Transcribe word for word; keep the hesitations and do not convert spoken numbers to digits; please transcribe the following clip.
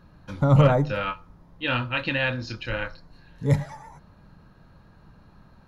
All but right. uh, you know, I can add and subtract. Yeah.